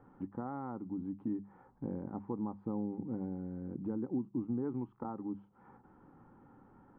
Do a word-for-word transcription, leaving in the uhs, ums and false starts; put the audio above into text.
de cargos e que é, a formação, é, de, os, os mesmos cargos